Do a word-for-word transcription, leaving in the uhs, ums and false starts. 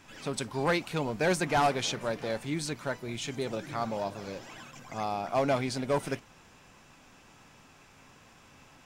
So it's a great kill move. There's the Galaga ship right there. If he uses it correctly, he should be able to combo off of it. Uh, oh no, he's going to go for the...